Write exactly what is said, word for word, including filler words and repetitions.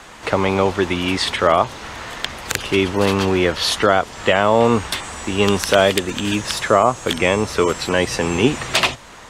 coming over the east trough. The cabling we have strapped down the inside of the eaves trough again, so it's nice and neat.